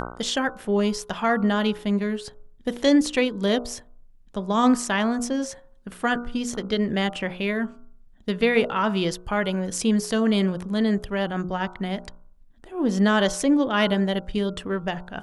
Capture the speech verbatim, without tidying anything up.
The sharp voice, the hard, knotty fingers, the thin, straight lips, the long silences, the front piece that didn't match her hair, the very obvious parting that seemed sewn in with linen thread on black net. There was not a single item that appealed to Rebecca.